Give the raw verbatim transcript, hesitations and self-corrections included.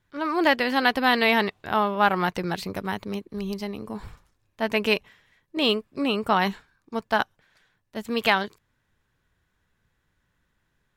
No mun täytyy sanoa, että mä en ole ihan ole varma, että ymmärsinkö mä, että mi- mihin se niinku, tai jotenkin, niin, niin kai, mutta että mikä on